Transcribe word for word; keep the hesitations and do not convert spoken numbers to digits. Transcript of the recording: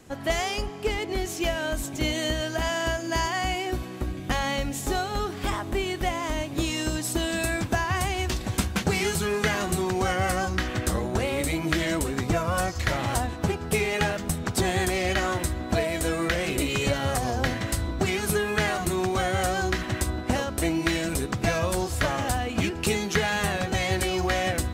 Thank goodness you're still alive. I'm so happy that you survived. Wheels around the world are waiting here with your car. Pick it up, turn it on, play the radio. Wheels around the world, helping you to go far. You can drive anywhere